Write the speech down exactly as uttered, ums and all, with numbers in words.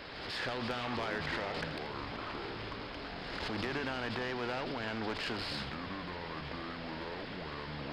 was held down by our truck. We did it on a day without wind, which is